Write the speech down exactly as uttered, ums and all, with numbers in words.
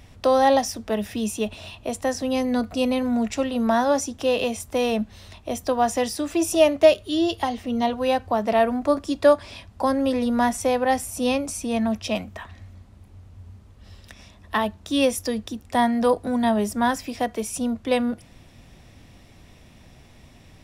toda la superficie. Estas uñas no tienen mucho limado, así que este, esto va a ser suficiente, y al final voy a cuadrar un poquito con mi lima cebra cien ciento ochenta. Aquí estoy quitando una vez más, fíjate, simplemente